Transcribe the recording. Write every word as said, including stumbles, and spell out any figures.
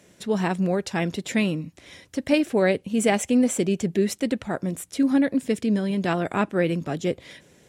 will have more time to train. To pay for it, he's asking the city to boost the department's two hundred fifty million dollars operating budget